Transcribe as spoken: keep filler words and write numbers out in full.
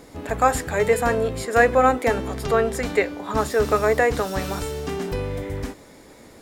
高橋楓さんに取材ボランティアの活動についてお話を伺いたいと思います。